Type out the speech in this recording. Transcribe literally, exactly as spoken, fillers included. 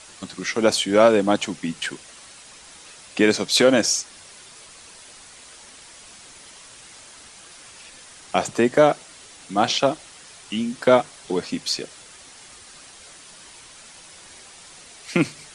construyó la ciudad de Machu Picchu? ¿Quieres opciones? Azteca, maya, inca o egipcia.